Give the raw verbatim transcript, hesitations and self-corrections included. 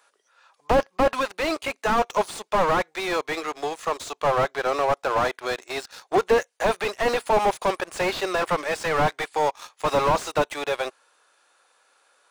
But but with being kicked out of Super Rugby or being removed from Super Rugby, I don't know what the right word is, would there have been any form of compensation then from S A Rugby for, for the losses that you would have